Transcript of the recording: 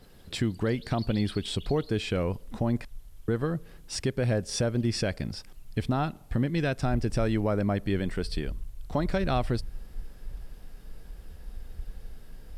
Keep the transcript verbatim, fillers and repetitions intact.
Two great companies which support this show, Coin River, skip ahead seventy seconds. If not, permit me that time to tell you why they might be of interest to you. CoinKite offers